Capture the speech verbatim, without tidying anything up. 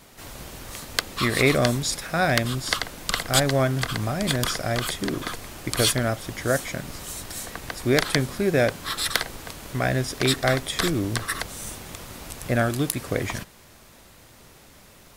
your eight ohms times I one minus I two, because they're in opposite directions. So we have to include that minus eight I two in our loop equation.